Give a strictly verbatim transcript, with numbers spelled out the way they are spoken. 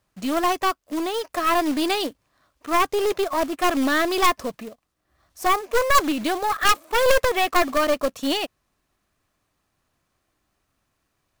दियोलाई त कुनै कारण बिनै प्रतिलिपि अधिकार मामिला थोपियो। सम्पूर्ण भिडियो म आफैले त रेकर्ड गरेको थिएँ।